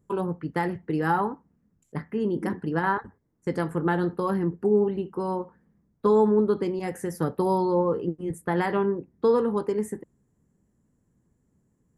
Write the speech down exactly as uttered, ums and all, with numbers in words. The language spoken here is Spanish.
los hospitales privados, las clínicas privadas, se transformaron todos en público, todo el mundo tenía acceso a todo, instalaron, todos los hoteles se